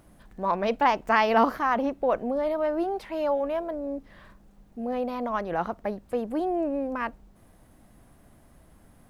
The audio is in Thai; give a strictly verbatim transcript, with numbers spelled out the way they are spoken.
หมอไม่แปลกใจแล้วค่ะที่ปวดเมื่อยทำไมวิ่งเทรลเนี่ยมันเมื่อยแน่นอนอยู่แล้วค่ะไปไปวิ่งมา